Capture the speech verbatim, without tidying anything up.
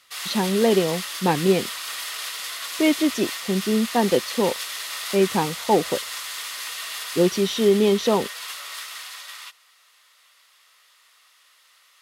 常泪流满面，对自己曾经犯的错非常后悔，尤其是念诵